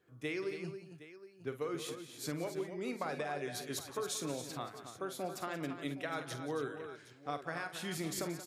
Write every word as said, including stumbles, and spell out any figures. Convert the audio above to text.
daily, daily devotions. And what we mean by that is, is personal time, personal time in, in God's Word. Uh, perhaps using some